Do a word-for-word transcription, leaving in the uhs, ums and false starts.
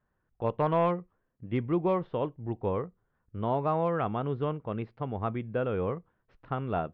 কটনৰ ডিব্ৰুগড় চল্ট ব্ৰুকৰ, নগাঁৱৰ ৰামানুজন কনিষ্ঠ মহাবিদ্যালয়ৰ স্থান লাভ